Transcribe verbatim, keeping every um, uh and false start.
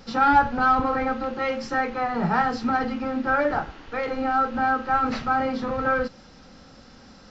Shot now moving up to take second, has Magic in third. Fading out now comes Spanish Rulers.